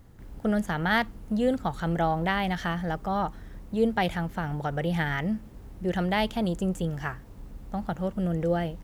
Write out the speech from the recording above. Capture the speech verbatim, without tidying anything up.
คุณนนท์สามารถยื่นขอคำร้องได้นะคะแล้วก็ยื่นไปทางฝั่งบอร์ดบริหารบิวทำได้แค่นี้จริงๆค่ะต้องขอโทษคุณนนท์ด้วย